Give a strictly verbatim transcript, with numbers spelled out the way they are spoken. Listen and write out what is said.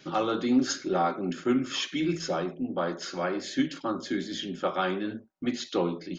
Allerdings lagen fünf Spielzeiten bei zwei südfranzösischen Vereinen mit deutlich